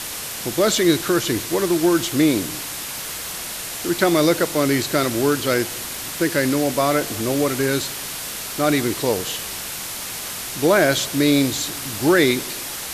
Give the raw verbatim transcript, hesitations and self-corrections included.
Well, blessing and cursing, what do the words mean? Every time I look up on these kind of words, I think I know about it, know what it is. Not even close. Blessed means great